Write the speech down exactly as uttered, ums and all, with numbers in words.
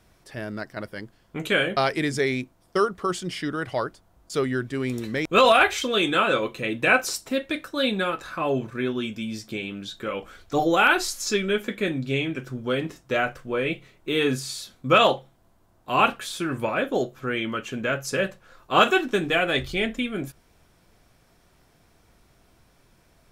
ten, that kind of thing. Okay. Uh, it is a third-person shooter at heart, so you're doing... Well, actually, not okay. That's typically not how really these games go. The last significant game that went that way is, well, Ark Survival, pretty much, and that's it. Other than that, I can't even...